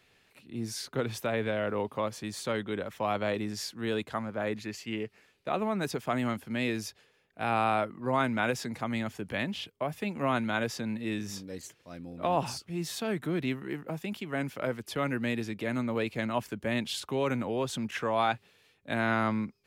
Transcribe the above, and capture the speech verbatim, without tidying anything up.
he's got to stay there at all costs. He's so good at five eight. He's really come of age this year. The other one that's a funny one for me is uh, Ryan Madison coming off the bench. I think Ryan Madison is... He needs to play more minutes. Oh, he's so good. He, I think he ran for over two hundred metres again on the weekend off the bench, scored an awesome try. Um,